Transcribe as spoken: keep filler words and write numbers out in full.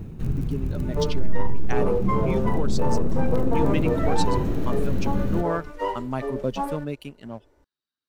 beginning of next year, I'm going to be adding new courses, new mini courses on Filmtrepreneur, on micro budget filmmaking, and a